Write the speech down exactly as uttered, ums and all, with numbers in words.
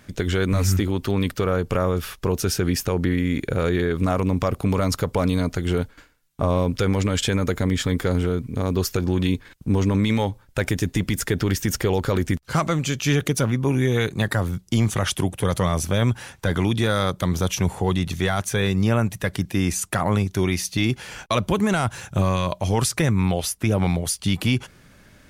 Takže jedna mm-hmm. z tých útulní, ktorá je práve v procese výstavby, je v Národnom parku Muránska planina, takže to je možno ešte jedna taká myšlienka, že dostať ľudí možno mimo také tie typické turistické lokality. Chápem, či, čiže keď sa vybuduje nejaká infraštruktúra, to nazvem, tak ľudia tam začnú chodiť viacej, nielen tí takí tí skalní turisti, ale poďme na uh, horské mosty alebo mostíky.